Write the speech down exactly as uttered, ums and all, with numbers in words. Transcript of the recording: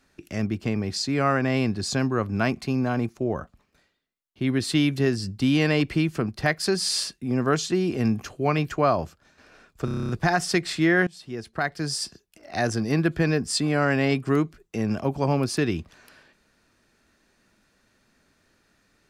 and became a C R N A in December of nineteen ninety-four. He received his D N A P from Texas University in twenty twelve. For the past six years, he has practiced as an independent C R N A group in Oklahoma City.